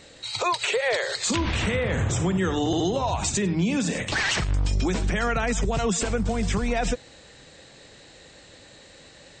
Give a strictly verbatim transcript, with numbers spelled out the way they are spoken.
Who cares? Who cares when you're lost in music? With Paradise one oh seven point three F M.